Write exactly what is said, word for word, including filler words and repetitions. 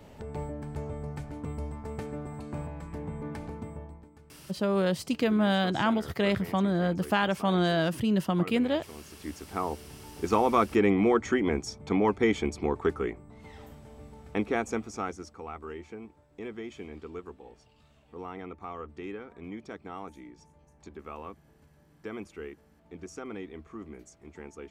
Zo uh, stiekem uh, een aanbod gekregen van uh, de vader van uh, vrienden van mijn kinderen. Is all about getting more treatments to more patients more quickly. N C A T S emphasizes collaboration, innovation and deliverables, relying on the power of data and new technologies to develop, demonstrate and disseminate improvements in translation.